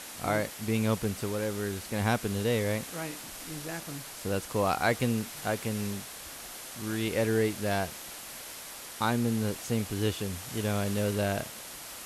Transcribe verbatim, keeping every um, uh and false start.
are being open to whatever is going to happen today, right? Right, exactly. So that's cool. I, I can I can reiterate that I'm in the same position. You know, I know that